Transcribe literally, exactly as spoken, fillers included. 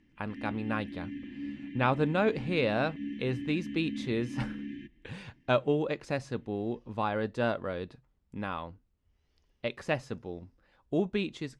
and Gaminaya. Now the note here is these beaches are all accessible via a dirt road. Now, accessible. All beaches